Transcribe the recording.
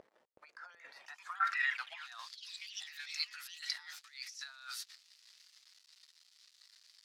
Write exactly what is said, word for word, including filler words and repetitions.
we couldn't disrupt it in the wild and maybe prevent outbreaks of